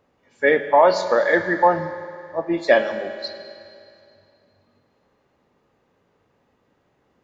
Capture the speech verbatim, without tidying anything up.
a fair price for every one of his animals.